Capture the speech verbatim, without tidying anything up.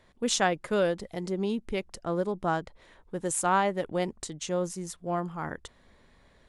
Wish I could, and Demi picked a little bud with a sigh that went to Josie's warm heart.